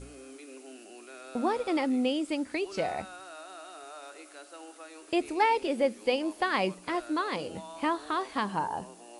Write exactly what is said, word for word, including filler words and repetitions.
What an amazing creature! Its leg is the same size as mine. Ha ha ha ha.